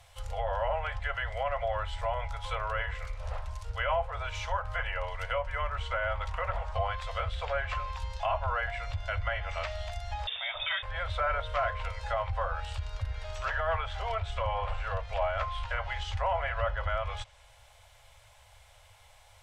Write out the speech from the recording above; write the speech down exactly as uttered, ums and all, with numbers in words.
or only giving one or more strong consideration, we offer this short video to help you understand the critical points of installation, operation, and maintenance. Safety and satisfaction come first. Regardless who installs your appliance, and we strongly recommend a